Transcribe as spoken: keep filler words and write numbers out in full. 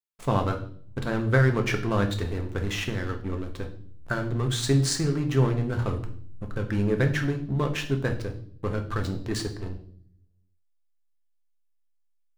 Father, that I am very much obliged to him for his share of your letter, and most sincerely join in the hope of her being eventually much the better for her present discipline.